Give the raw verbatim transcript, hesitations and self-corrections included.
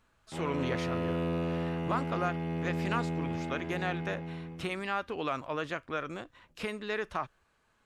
sorunu yaşanıyor. Bankalar ve finans kuruluşları genelde teminatı olan alacaklarını kendileri tahsil